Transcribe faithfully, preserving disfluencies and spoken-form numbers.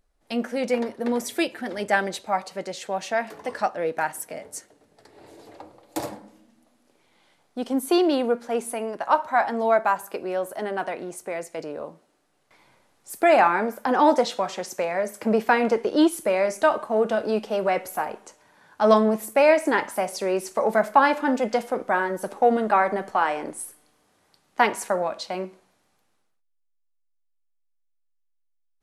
including the most frequently damaged part of a dishwasher, the cutlery basket. You can see me replacing the upper and lower basket wheels in another eSpares video. Spray arms and all dishwasher spares can be found at the e spares dot co dot U K website, along with spares and accessories for over five hundred different brands of home and garden appliance. Thanks for watching.